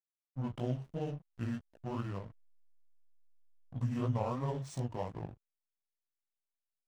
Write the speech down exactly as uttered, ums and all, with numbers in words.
Rodolfo A. Correa, Leonardo Salgado.